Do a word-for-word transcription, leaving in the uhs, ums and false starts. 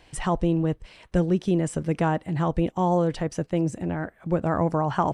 It's helping with the leakiness of the gut and helping all other types of things in our with our overall health.